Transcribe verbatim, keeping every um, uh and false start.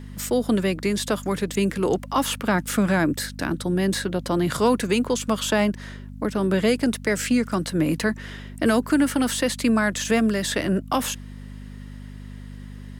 Volgende week dinsdag wordt het winkelen op afspraak verruimd. Het aantal mensen dat dan in grote winkels mag zijn, wordt dan berekend per vierkante meter. En ook kunnen vanaf zestien maart zwemlessen en af...